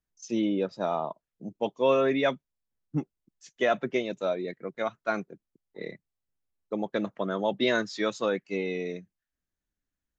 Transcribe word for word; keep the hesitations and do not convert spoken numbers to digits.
Sí, o sea, un poco diría, queda pequeño todavía, creo que bastante, porque como que nos ponemos bien ansiosos de que